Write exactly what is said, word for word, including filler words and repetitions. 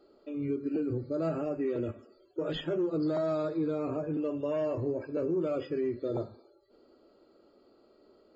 من يضلله فلا هادي له وأشهد أن لا إله إلا الله وحده لا شريك له